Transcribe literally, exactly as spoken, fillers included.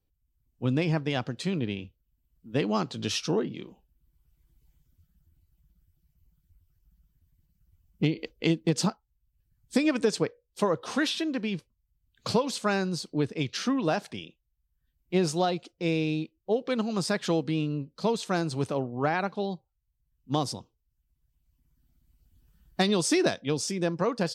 when they have the opportunity, they want to destroy you. It, it, it's think of it this way. For a Christian to be close friends with a true lefty is like a open homosexual being close friends with a radical Muslim. And you'll see that. You'll see them protest.